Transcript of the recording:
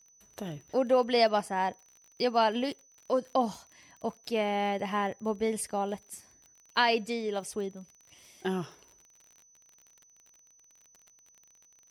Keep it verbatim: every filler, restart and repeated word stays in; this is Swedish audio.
Typ. Och då blir jag bara så här, jag bara, och, oh, och eh, det här mobilskalet. Ideal of Sweden. Ja.